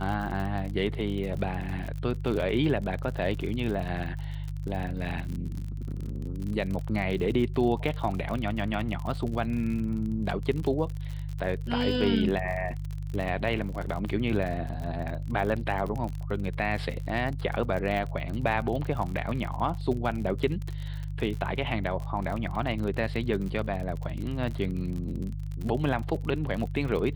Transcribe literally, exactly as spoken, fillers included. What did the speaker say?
À, à, vậy thì bà tôi tôi gợi ý là bà có thể kiểu như là là là dành một ngày để đi tour các hòn đảo nhỏ nhỏ nhỏ nhỏ xung quanh đảo chính Phú Quốc. Tại tại vì Ừm. là là đây là một hoạt động kiểu như là à, bà lên tàu đúng không? Rồi người ta sẽ chở bà ra khoảng ba bốn cái hòn đảo nhỏ xung quanh đảo chính. Thì tại cái hàng đảo hòn đảo nhỏ này người ta sẽ dừng cho bà là khoảng ờ, chừng bốn mươi lăm phút đến khoảng một tiếng rưỡi